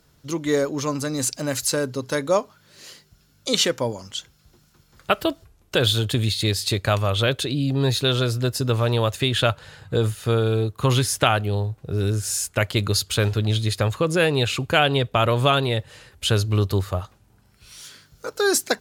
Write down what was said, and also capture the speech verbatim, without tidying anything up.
drugie urządzenie z N F C do tego i się połączy. A to też rzeczywiście jest ciekawa rzecz i myślę, że zdecydowanie łatwiejsza w korzystaniu z takiego sprzętu niż gdzieś tam wchodzenie, szukanie, parowanie przez Bluetootha. No to jest tak